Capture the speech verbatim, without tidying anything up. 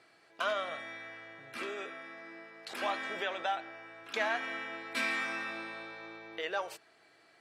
un, deux, trois, coups vers le bas, quatre. Et là, on fait